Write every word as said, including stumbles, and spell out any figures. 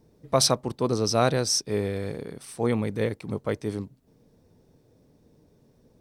Passar por todas as áreas é, foi uma ideia que o meu pai teve